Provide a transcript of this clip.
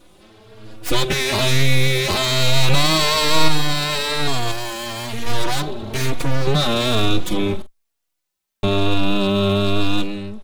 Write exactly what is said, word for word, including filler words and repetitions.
فبأي آلاء ربكما تكذبان